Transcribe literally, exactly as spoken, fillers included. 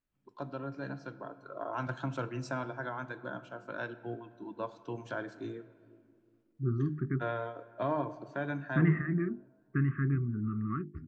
لا قدر الله تلاقي نفسك بعد عندك خمسة وأربعين سنة ولا حاجة، وعندك بقى مش عارف قلب وضغط ومش عارف ايه. بالظبط كده. اه ففعلا تاني حاول. حاجة تاني حاجة من الممنوعات